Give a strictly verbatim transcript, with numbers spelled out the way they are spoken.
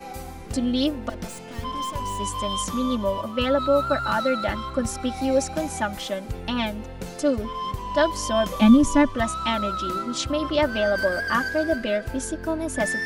to live but as primary subsistence minimum available for other than conspicuous consumption, and two. To absorb any surplus energy which may be available after the bare physical necessity